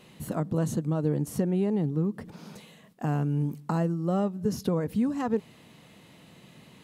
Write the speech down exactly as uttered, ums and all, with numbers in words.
Our Blessed Mother and Simeon and Luke. Um, I love the story. If you haven't